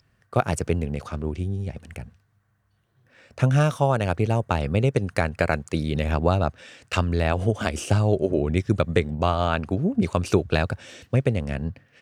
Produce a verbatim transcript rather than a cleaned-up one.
ก็อาจจะเป็นหนึ่งในความรู้ที่ยิ่งใหญ่เหมือนกันทั้งห้าข้อนะครับที่เล่าไปไม่ได้เป็นการการันตีนะครับว่าแบบทำแล้วหายเศร้าโอ้โหนี่คือแบบเบ่งบานกูมีความสุขแล้วก็ไม่เป็นอย่างนั้น